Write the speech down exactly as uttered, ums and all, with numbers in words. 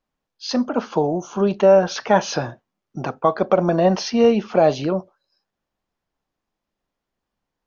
Sempre fou fruita escassa, de poca permanència i fràgil.